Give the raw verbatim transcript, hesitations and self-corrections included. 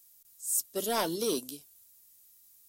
sprallig,